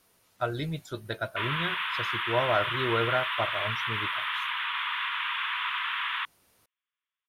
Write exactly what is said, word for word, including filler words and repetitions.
El límit sud de Catalunya se situava al riu Ebre per raons militars.